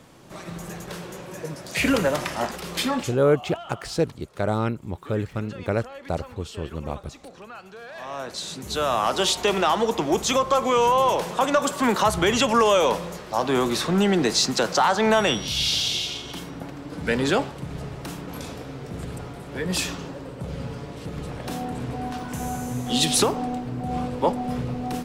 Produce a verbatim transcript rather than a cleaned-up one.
کھلٲڑۍ چھِ اکثر یہِ کران مُخٲلفن غلط طرفہٕ سوزنہٕ باپتھ. 진짜 아저씨 때문에 아무것도 못 찍었다고요. 확인하고 싶으면 가서 매니저 불러와요. 나도 여기 손님인데 진짜 짜증나네. 매니저? 매니저? 이 집사? 뭐?